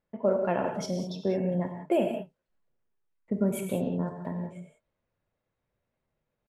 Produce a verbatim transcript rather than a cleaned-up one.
ところから私も聞くようになって、すごい好きになったんです。